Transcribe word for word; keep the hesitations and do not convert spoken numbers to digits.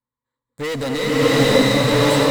ವೇದನೆ